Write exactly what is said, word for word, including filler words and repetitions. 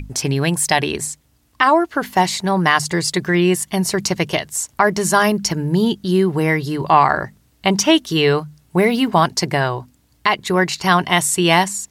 continuing studies. Our professional master's degrees and certificates are designed to meet you where you are and take you where you want to go. At Georgetown S C S,